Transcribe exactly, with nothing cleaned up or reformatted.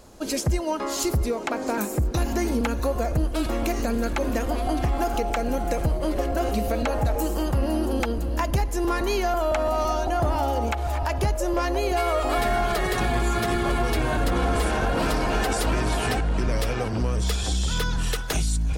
Just still want shift your pata. Pata in my cover, mm-mm. Get anaconda, mm-mm. No get another, mm-mm. No give another, mm-mm. I get the money, oh, no worry. I get the money, oh.